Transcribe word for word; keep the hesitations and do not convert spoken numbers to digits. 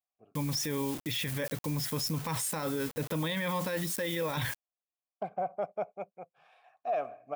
Como se eu estiver. Como se fosse no passado. É tamanha a minha vontade de sair de lá. É,